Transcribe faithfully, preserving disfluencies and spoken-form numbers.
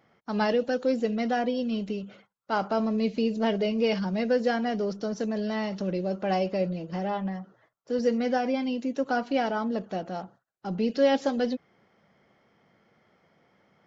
हमारे ऊपर कोई जिम्मेदारी ही नहीं थी। पापा मम्मी फीस भर देंगे, हमें बस जाना है, दोस्तों से मिलना है, थोड़ी बहुत पढ़ाई करनी है, घर आना है। तो जिम्मेदारियां नहीं थी तो काफी आराम लगता था। अभी तो यार समझ